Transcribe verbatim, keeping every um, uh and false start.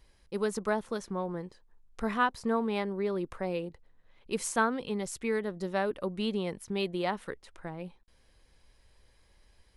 It was a breathless moment. Perhaps no man really prayed, if some in a spirit of devout obedience made the effort to pray.